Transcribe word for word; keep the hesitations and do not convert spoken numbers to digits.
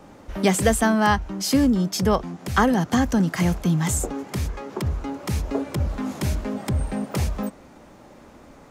安田さんは週に一度あるアパートに通っています。